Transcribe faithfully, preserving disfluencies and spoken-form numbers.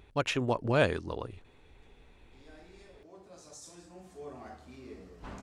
Much in what way, Lily?